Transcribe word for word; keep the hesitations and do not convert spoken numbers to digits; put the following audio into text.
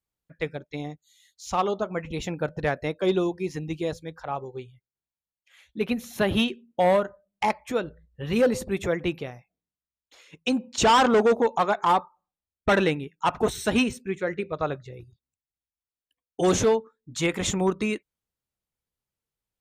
इकट्ठे करते हैं, सालों तक मेडिटेशन करते रहते हैं, कई लोगों की जिंदगी इसमें खराब हो गई है। लेकिन सही और एक्चुअल रियल स्पिरिचुअलिटी क्या है, इन चार लोगों को अगर आप पढ़ लेंगे आपको सही स्पिरिचुअलिटी पता लग जाएगी। ओशो, जय कृष्णमूर्ति,